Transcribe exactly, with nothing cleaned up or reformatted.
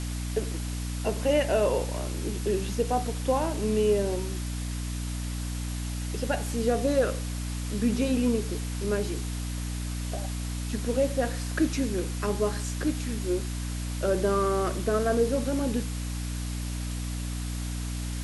Hem, après, heu, heu, je sais pas pour toi, mais hem, je sais pas, si j'avais, heu, budget illimité, imagine, tu pourrais faire ce que tu veux, avoir ce que tu veux, heu, dans dans la maison vraiment de